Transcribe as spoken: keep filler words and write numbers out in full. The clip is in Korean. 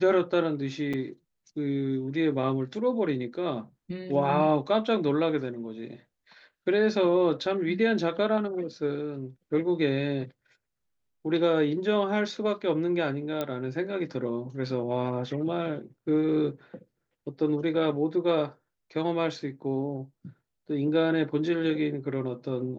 기다렸다는 듯이 그 우리의 마음을 뚫어버리니까 음, 와우 깜짝 놀라게 되는 거지. 그래서 참 위대한 작가라는 것은 결국에 우리가 인정할 수밖에 없는 게 아닌가라는 생각이 들어. 그래서 와 정말 그 어떤 우리가 모두가 경험할 수 있고 또 인간의 본질적인 그런 어떤